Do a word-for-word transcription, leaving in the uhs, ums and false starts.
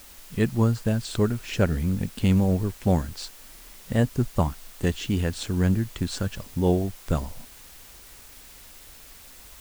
It was that sort of shuddering that came over Florence at the thought that she had surrendered to such a low fellow.